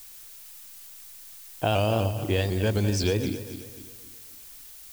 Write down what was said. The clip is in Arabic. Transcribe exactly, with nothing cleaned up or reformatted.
اه يعني ده بالنسبة لي